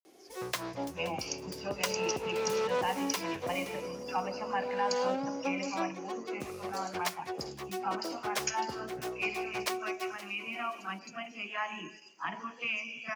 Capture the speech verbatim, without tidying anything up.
మేము కూర్చోబెట్టి ఎక్కువగా సాధించిన పరిస్థితులు కవచ మార్గనాలు కీలకమని ఊరు చేసుకున్నాం అనమాట. ఈ కవచ మార్గనాలు వేసుకుంటే మనం ఏదైనా ఒక మంచి పని చేయాలి అనుకుంటే